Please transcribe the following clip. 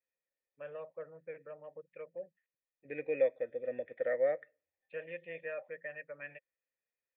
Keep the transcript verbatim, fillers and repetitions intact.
मैं लॉक कर दूं फिर ब्रह्मपुत्र को? बिल्कुल लॉक कर दो ब्रह्मपुत्र को आप। चलिए ठीक है, आपके कहने पे मैंने